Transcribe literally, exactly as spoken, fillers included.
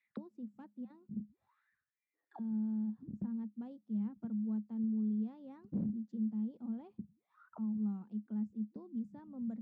Itu sifat yang, eee, sangat baik ya, perbuatan mulia yang dicintai oleh Allah. Ikhlas itu bisa member